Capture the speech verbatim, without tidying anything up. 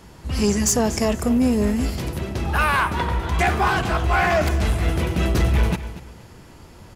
¿Has ido se va a quedar conmigo, eh? ¡Ah! ¿Qué pasa, pues?